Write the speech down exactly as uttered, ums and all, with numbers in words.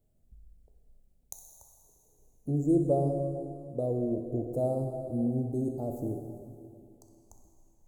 Nzeba bau uka nube afe.